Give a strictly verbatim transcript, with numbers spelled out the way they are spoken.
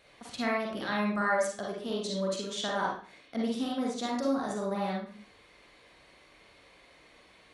tearing at the iron bars of the cage in which he was shut up, and became as gentle as a lamb.